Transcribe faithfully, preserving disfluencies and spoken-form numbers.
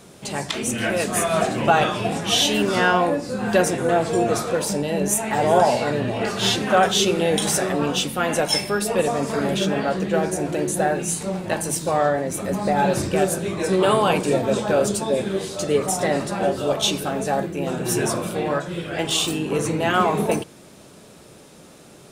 Protect these kids, but she now doesn't know who this person is at all anymore. She thought she knew. Just, I mean, she finds out the first bit of information about the drugs and thinks that is that's as far and as, as bad as it gets. Has no idea that it goes to the to the extent of what she finds out at the end of season four, and she is now thinking.